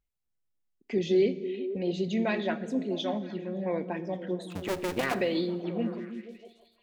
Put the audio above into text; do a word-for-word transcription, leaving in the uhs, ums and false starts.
Que j'ai, mais j'ai du mal. J'ai l'impression que les gens qui vont, heu, par exemple au studio de yoga, beh, ils y vont pour